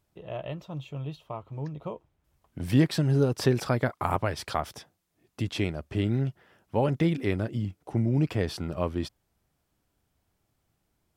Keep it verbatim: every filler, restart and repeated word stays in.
Jeg er Anton, journalist fra kommunen punktum d k. Virksomheder tiltrækker arbejdskraft. De tjener penge, hvor en del ender i kommunekassen, og hvis